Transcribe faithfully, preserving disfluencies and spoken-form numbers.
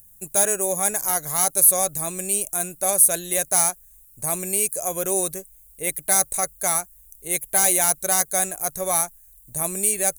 अन्तर्रोहण आघातसँ धमनी अन्तःशल्यता, धमनीक अवरोध, एकटा थक्का, एकटा यात्रा कण अथवा धमनी रक्त